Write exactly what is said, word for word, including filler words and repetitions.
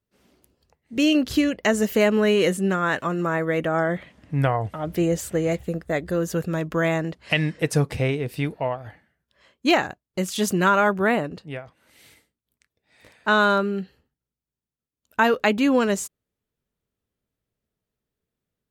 Being cute as a family is not on my radar. No. Obviously, I think that goes with my brand. And it's okay if you are. Yeah, it's just not our brand. Yeah. Um, I I do want to